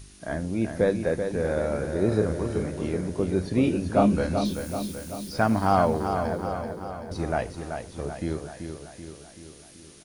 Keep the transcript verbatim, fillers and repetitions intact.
And we felt that uh, there is an opportunity here because the three incumbents somehow have easy life. So if you